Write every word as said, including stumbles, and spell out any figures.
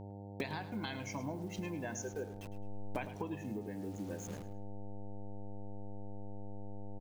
به حرف من و شما گوش نمیدن ستاره، بعد خودشون رو بندازی وسط.